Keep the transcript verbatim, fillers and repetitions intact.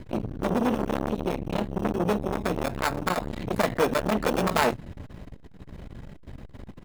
เราไม่รู้เรื่องไอ้เด็กเนี้ยไม่รู้เรื่องกูไม่เป็นกระทำป่ะไอ้สัตว์เกิดมันไม่เกิดเรื่องอะไร